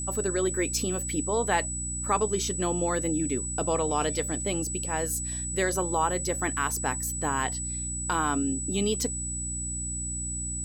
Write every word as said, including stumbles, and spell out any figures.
with a really great team of people that probably should know more than you do about a lot of different things, because there's a lot of different aspects that um, you need to